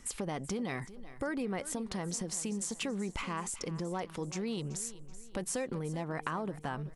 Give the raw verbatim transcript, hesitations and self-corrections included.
For that dinner, Birdie might sometimes have seen such a repast in delightful dreams, but certainly never out of them.